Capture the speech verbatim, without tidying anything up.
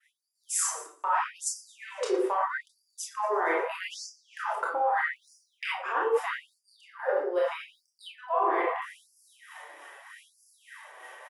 to find corn, corn, and I found living corn.